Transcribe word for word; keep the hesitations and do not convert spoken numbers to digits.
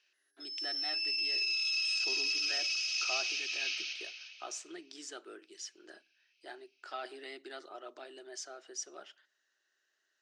Piramitler nerede diye sorulduğunda hep Kahire derdik ya. Aslında Giza bölgesinde. Yani Kahire'ye biraz arabayla mesafesi var.